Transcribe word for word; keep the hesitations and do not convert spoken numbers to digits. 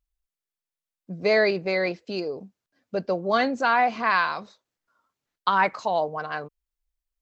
Very, very few. But the ones I have, I call when I